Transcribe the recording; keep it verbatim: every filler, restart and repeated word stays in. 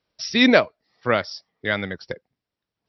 C note for us here on the mixtape.